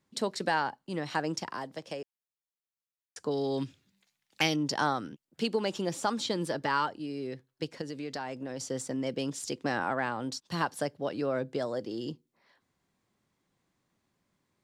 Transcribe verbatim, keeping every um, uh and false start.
talked about, you know, having to advocate school and um, people making assumptions about you because of your diagnosis and there being stigma around perhaps like what your ability